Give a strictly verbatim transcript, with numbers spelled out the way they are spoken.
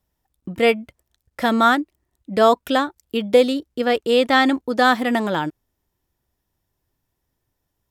Bread, khaman, dhokla, idli ഇവ ഏതാനും ഉദാഹരണങ്ങളാണ്.